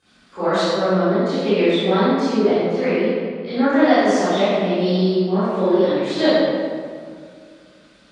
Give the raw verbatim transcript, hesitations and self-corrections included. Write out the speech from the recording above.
Pause for a moment to figures one, two, and three in order that the subject may be more fully understood.